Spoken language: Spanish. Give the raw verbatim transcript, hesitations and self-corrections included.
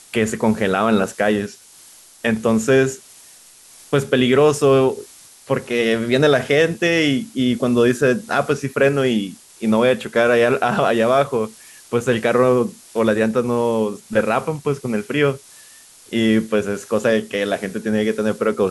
que se congelaba en las calles. Entonces, pues peligroso, porque viene la gente y, y cuando dice, ah, pues sí freno y, y no voy a chocar allá, allá abajo, pues el carro o las llantas no derrapan pues con el frío. Y pues es cosa de que la gente tiene que tener precaución